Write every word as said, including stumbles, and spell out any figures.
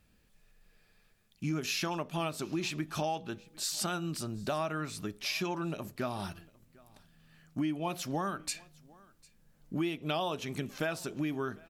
You have shown upon us that we should be called the sons and daughters, the children of God. We once weren't. We acknowledge and confess that we were